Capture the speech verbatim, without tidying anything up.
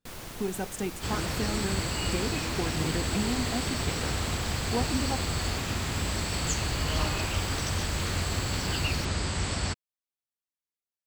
who is Upstate's heart failure data coordinator and educator. Welcome to the